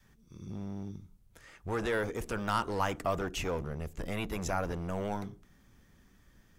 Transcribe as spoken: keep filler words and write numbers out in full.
Mm, where they're, if they're not like other children, if the, anything's out of the norm,